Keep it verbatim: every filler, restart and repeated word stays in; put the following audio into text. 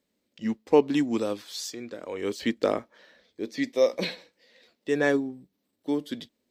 you probably would have seen that on your Twitter. Your Twitter. Then I will go to the